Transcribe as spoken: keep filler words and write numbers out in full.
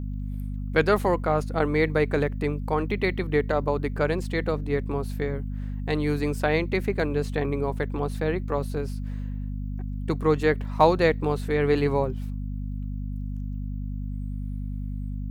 Weather forecasts are made by collecting quantitative data about the current state of the atmosphere and using scientific understanding of atmospheric process to project how the atmosphere will evolve.